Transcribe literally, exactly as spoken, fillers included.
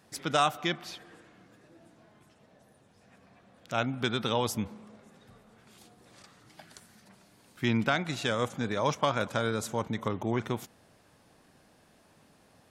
Bedarf gibt, dann bitte draußen. Vielen Dank. Ich eröffne die Aussprache. Ich erteile das Wort Nicole Gohlke.